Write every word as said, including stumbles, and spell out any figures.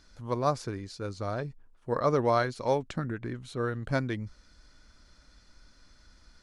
velocity, says I, for otherwise alternatives are impending.